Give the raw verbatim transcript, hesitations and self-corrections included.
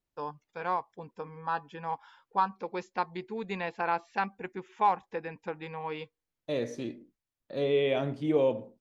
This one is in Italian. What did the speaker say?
però appunto mi immagino quanto questa abitudine sarà sempre più forte dentro di noi. Eh sì, e anch'io